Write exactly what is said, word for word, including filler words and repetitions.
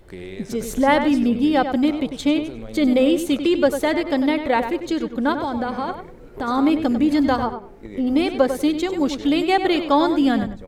जिसलै बी मिगी अपने पिच्छें चेन्नई सिटी बस्सै दे कन्नै ट्रैफिक च रुकना पौंदा हा तां में कंबी जंदा हा। इ'नें बस्सें च मुश्कलें गै ब्रेकां होंदियां न।